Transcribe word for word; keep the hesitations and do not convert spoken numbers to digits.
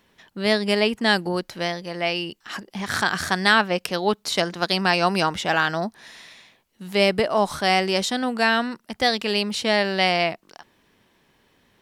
והרגלי התנהגות והרגלי הכנה והיכרות של דברים מהיום יום שלנו, ובאוכל יש לנו גם את הרגלים של